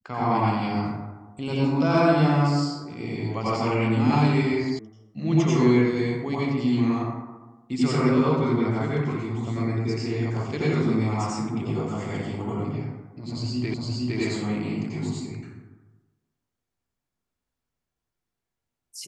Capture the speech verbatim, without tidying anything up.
cabaña. En las montañas eh, vas a ver animales, mucho verde, buen clima y sobre todo pues buen café porque justamente es que el cafetero es donde más se cultiva café aquí en Colombia. No sé si te, no sé si te suene y te guste.